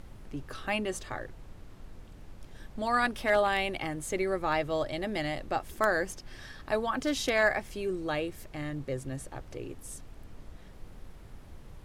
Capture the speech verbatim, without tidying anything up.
the kindest heart. More on Caroline and City Revival in a minute, but first, I want to share a few life and business updates.